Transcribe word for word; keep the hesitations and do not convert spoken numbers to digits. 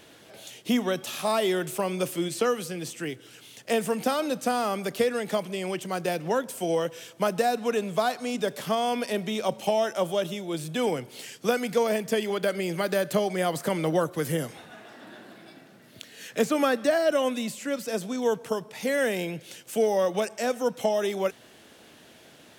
He retired from the food service industry. And from time to time, the catering company in which my dad worked for, my dad would invite me to come and be a part of what he was doing. Let me go ahead and tell you what that means. My dad told me I was coming to work with him. And so my dad on these trips, as we were preparing for whatever party, what